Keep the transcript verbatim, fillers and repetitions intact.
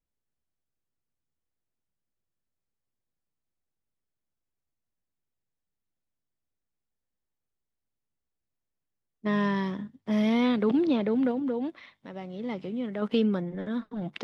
À, à đúng nha, đúng đúng đúng. Mà bà nghĩ là kiểu như là đôi khi mình nó một